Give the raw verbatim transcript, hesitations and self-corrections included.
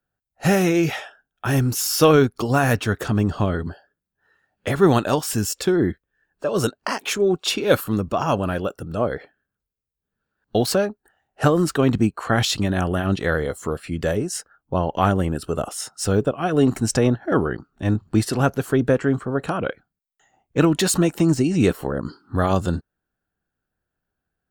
Hey, I am so glad you're coming home. Everyone else is too. There was an actual cheer from the bar when I let them know. Also, Helen's going to be crashing in our lounge area for a few days while Eileen is with us, so that Eileen can stay in her room and we still have the free bedroom for Ricardo. It'll just make things easier for him, rather than...